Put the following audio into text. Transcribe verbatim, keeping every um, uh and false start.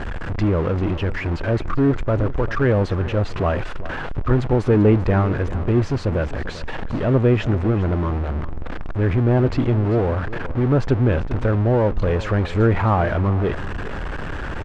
deal of the Egyptians, as proved by their portrayals of a just life, the principles they laid down as the basis of ethics, the elevation of women among them, their humanity in war. We must admit that their moral place ranks very high among the